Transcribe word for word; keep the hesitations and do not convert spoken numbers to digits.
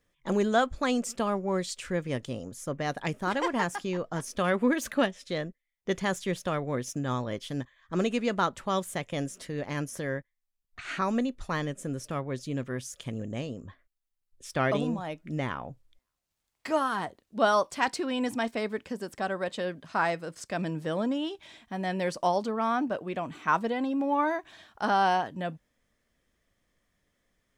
And we love playing Star Wars trivia games. So, Beth, I thought I would ask you a Star Wars question to test your Star Wars knowledge. And I'm going to give you about twelve seconds to answer. How many planets in the Star Wars universe can you name? Starting oh my now. God. Well, Tatooine is my favorite because it's got a wretched hive of scum and villainy. And then there's Alderaan, but we don't have it anymore. Uh, no.